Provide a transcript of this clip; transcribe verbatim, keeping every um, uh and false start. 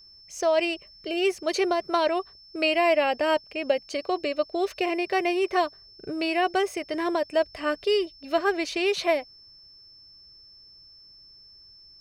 Sorry, please मुझे मत मारो। मेरा इरादा आपके बच्चे को बेवकूफ कहने का नहीं था। मेरा बस इतना मतलब था कि वह विशेष है।